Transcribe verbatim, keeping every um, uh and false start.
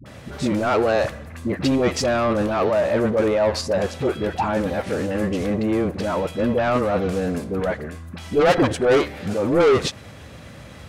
to not let your teammates down and not let everybody else that has put their time and effort and energy into you, to not let them down rather than the record. The record's great, but really it's